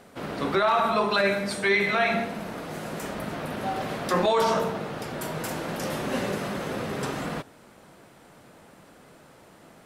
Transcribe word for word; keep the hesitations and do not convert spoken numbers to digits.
So graph look like straight line, proportional.